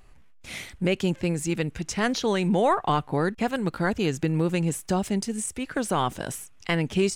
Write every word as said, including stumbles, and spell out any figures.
Making things even potentially more awkward, Kevin McCarthy has been moving his stuff into the Speaker's office. And in case